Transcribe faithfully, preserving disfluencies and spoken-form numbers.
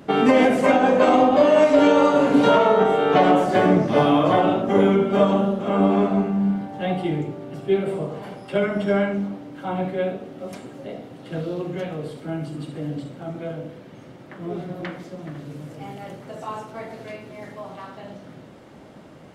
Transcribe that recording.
Thank you. It's beautiful. Turn, turn, Hanukkah, to little drills, turns and spins. I'm going to... And uh, the boss part, the great miracle happened